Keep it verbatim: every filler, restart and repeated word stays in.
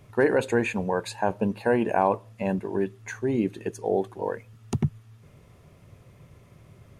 Great restoration works have been carried out and retrieved its old glory.